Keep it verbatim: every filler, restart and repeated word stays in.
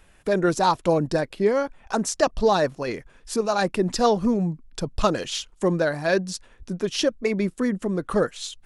Fender's aft on deck here, and step lively, so that I can tell whom to punish from their heads, that the ship may be freed from the curse.